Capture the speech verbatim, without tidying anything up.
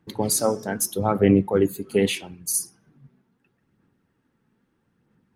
consultants to have any qualifications.